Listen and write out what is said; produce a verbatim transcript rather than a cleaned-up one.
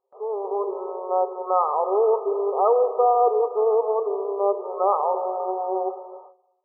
بمعروف أو فارقوهن بمعروف